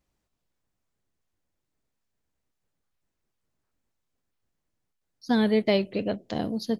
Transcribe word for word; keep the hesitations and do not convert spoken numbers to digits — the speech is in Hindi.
सारे टाइप के करता है वो, सच